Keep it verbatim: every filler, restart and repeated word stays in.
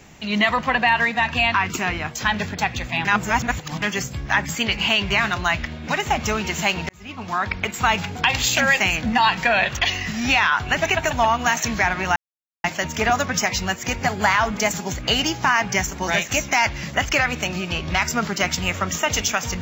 You never put a battery back in? I tell you. Time to protect your family. Now, just, I've seen it hang down. I'm like, what is that doing just hanging? Does it even work? It's like, I'm sure insane. It's not good. Yeah, let's get the long-lasting battery life. Let's get all the protection. Let's get the loud decibels, eighty-five decibels. Right. Let's get that. Let's get everything you need. Maximum protection here from such a trusted